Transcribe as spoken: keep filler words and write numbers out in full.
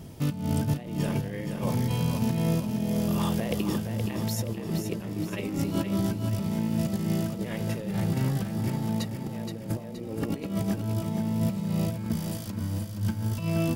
is unreal. Oh, that is absolutely amazing. I'm going to turn down the volume a little bit.